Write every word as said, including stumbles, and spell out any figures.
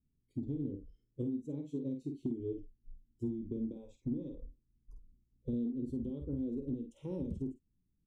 container, and it's actually executed the bin bash command. And, and so Docker has an attach, which